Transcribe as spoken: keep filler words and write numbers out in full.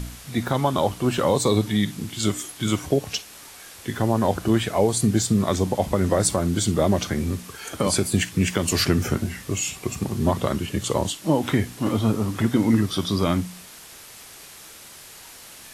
die kann man auch durchaus, also die diese diese Frucht, die kann man auch durchaus ein bisschen, also auch bei den Weißweinen ein bisschen wärmer trinken. Ja. Das ist jetzt nicht nicht ganz so schlimm, finde ich. Das, das macht eigentlich nichts aus. Oh, okay. Also Glück im Unglück sozusagen.